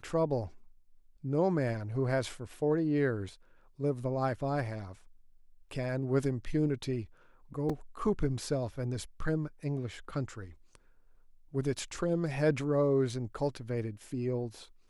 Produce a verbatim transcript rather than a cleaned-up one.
trouble. No man who has for forty years lived the life I have can, with impunity, go coop himself in this prim English country, with its trim hedgerows and cultivated fields,